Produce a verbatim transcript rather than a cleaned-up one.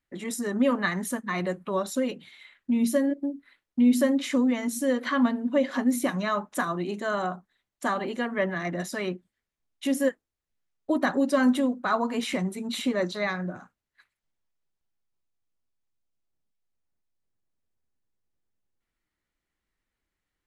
就是没有男生来的多，所以女生女生球员是他们会很想要找的一个找的一个人来的，所以就是误打误撞就把我给选进去了这样的。